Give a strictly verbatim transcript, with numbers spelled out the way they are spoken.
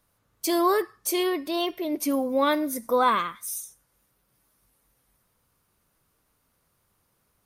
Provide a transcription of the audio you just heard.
To look too deep into one's glass.